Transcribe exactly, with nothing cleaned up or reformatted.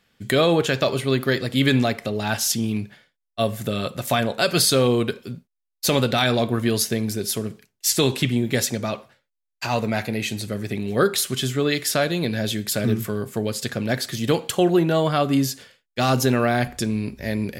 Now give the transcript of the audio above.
go, which I thought was really great. Like even like the last scene of the the final episode, some of the dialogue reveals things that sort of still keeping you guessing about how the machinations of everything works, which is really exciting and has you excited mm. for for what's to come next, because you don't totally know how these gods interact and and